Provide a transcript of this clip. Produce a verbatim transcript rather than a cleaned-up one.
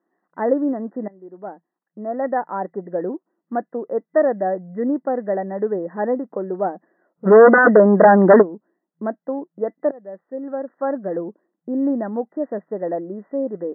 ಅಳಿವಿನಂಚಿನಲ್ಲಿರುವ ನೆಲದ ಆರ್ಕಿಡ್ಗಳು ಮತ್ತು ಎತ್ತರದ ಜುನಿಪರ್ಗಳ ನಡುವೆ ಹರಡಿಕೊಳ್ಳುವ ರೋಡೋಡೆಂಡ್ರಾನ್ಗಳು ಮತ್ತು ಎತ್ತರದ ಸಿಲ್ವರ್ ಫರ್ಗಳು ಇಲ್ಲಿನ ಮುಖ್ಯ ಸಸ್ಯಗಳಲ್ಲಿ ಸೇರಿವೆ.